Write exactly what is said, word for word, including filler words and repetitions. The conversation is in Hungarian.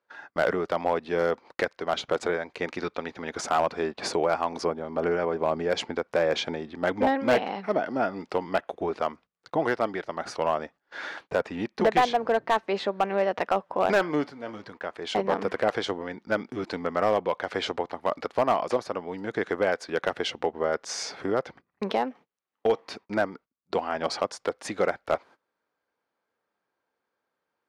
mert örültem, hogy kettő másodpercenként ki tudtam nyitni mondjuk a számot, hogy egy szó elhangzódjon belőle, vagy valami ilyesmi, tehát teljesen így meg, meg, meg, meg nem tudom, megkukultam. Konkrétan bírtam megszólalni. Tehát így ittuk is. De bent, amikor a kávéshopban ültetek, akkor... Nem, ült, nem ültünk kávéshopban. Tehát a kávéshopban nem ültünk be, mert alapban a kávéshopoknak van... Tehát van az Amsterdam úgy működik, hogy vehetsz, ugye a kávéshopokba vehetsz füvet. Igen. Ott nem dohányozhatsz, tehát cigarettát.